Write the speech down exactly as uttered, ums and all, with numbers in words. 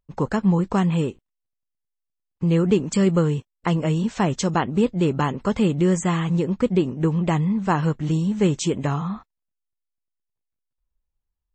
của các mối quan hệ. Nếu định chơi bời, anh ấy phải cho bạn biết để bạn có thể đưa ra những quyết định đúng đắn và hợp lý về chuyện đó.